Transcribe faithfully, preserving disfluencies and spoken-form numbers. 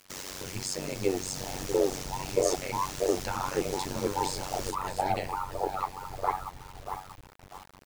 What he's saying is, he's saying, die to yourself every day.